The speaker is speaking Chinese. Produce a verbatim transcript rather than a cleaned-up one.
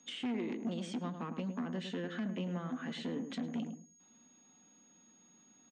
去你喜欢滑冰滑的是旱冰吗？还是真冰？